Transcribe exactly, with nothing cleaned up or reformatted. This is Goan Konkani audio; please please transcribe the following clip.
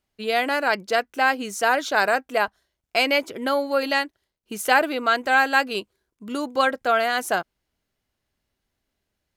हरियाणा राज्यांतल्या हिसार शारांतल्या एनएच णव वयल्यान हिसार विमानतळा लागीं ब्लू बर्ड तळें आसा.